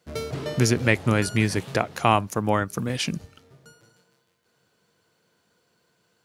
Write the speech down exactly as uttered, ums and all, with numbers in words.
Visit make noise music dot com for more information.